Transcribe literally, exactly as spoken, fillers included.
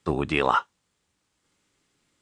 súdila.